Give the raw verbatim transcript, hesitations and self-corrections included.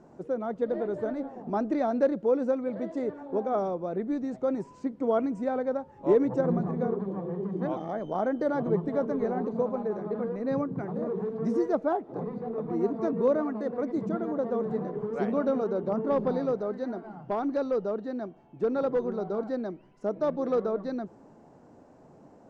నాకు చెడ్డ పేరు వస్తాయని మంత్రి అందరి పోలీసులు పిలిపించి ఒక రివ్యూ తీసుకొని స్ట్రిక్ట్ వార్నింగ్స్ ఇవ్వాలి కదా. ఏమి ఇచ్చారు మంత్రి గారు? వారంటే నాకు వ్యక్తిగతంగా ఎలాంటి కోపం లేదండి. బట్ నేనేమంటున్నా అంటే దిస్ ఈజ్ ద ఫ్యాక్ట్. ఎంత ఘోరం అంటే ప్రతి చోట కూడా దౌర్జన్యం. సింగోటంలో దంట్రావుపల్లిలో దౌర్జన్యం, పాన్గల్లో దౌర్జన్యం, జొన్నలబొగుడులో దౌర్జన్యం, సత్తాపూర్లో దౌర్జన్యం.